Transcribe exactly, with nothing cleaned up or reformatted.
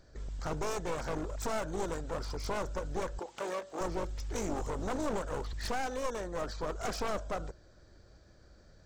قبادة فاليلين والشوال تديكو قيا وجدت ايوه منين اوش شاليلين والشوال اشار